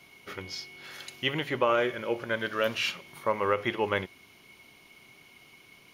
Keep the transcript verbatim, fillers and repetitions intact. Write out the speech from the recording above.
difference. Even if you buy an open-ended wrench from a reputable manufacturer,